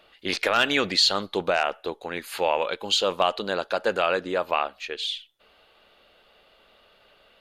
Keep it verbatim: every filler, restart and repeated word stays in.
Il cranio di Sant'Oberto con il foro è conservato nella cattedrale di Avarches.